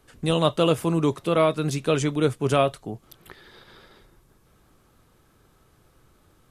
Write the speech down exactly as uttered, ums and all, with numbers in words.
měl na telefonu doktora a ten říkal, že bude v pořádku.